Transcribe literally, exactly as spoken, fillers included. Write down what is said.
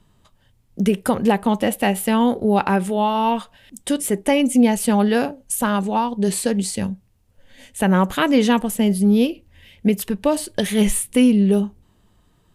des, de la contestation ou avoir toute cette indignation-là sans avoir de solution. Ça en prend des gens pour s'indigner, mais tu peux pas rester là.